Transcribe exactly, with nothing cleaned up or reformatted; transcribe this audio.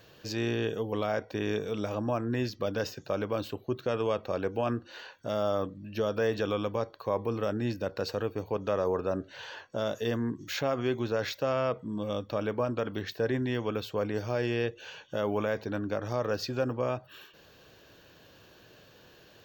वलायत लघमान नीज با دست طالبان سقوط کرد و طالبان جاده جلال آباد کابل را نیز در تصرف خود در آوردند. امشب گذشته طالبان در بیشترین ولسوالی های ولایت ننگرهار رسیدند و